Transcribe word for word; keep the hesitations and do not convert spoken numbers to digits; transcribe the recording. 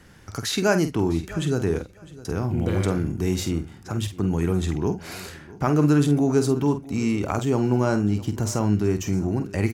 각 시간이 또 표시가 되어 있어요. 뭐 네. 오전 네 시 삼십 분 뭐 이런 식으로. 방금 들으신 곡에서도 이 아주 영롱한 이 기타 사운드의 주인공은 에릭